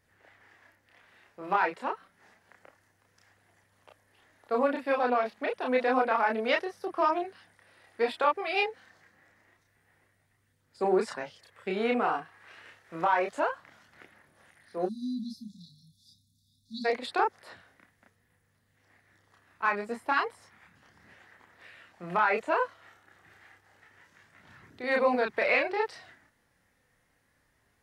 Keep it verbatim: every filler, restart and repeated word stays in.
Weiter. Der Hundeführer läuft mit, damit der Hund auch animiert ist zu kommen. Wir stoppen ihn. So ist recht. Prima. Weiter. So. Weggestoppt. Eine Distanz. Weiter. Die Übung wird beendet.